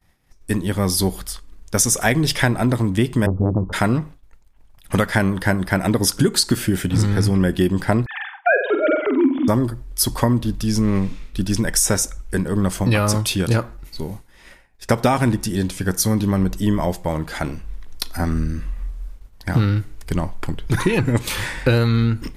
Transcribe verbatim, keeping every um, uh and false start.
in ihrer Sucht, dass es eigentlich keinen anderen Weg mehr geben kann oder kein, kein, kein anderes Glücksgefühl für diese mhm. Person mehr geben kann, zusammenzukommen, die diesen, die diesen Exzess in irgendeiner Form ja, akzeptiert. Ja. So. Ich glaube, darin liegt die Identifikation, die man mit ihm aufbauen kann. Ähm, ja, mhm. genau, Punkt. Okay. ähm,